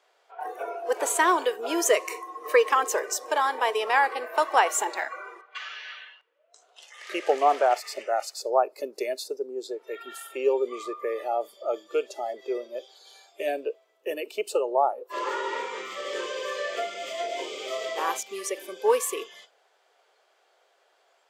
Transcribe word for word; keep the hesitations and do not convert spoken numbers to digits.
With the Sound of Music, free concerts put on by the American Folklife Center. People, non-Basques and Basques alike, can dance to the music, they can feel the music, they have a good time doing it, and, and it keeps it alive. Basque music from Boise.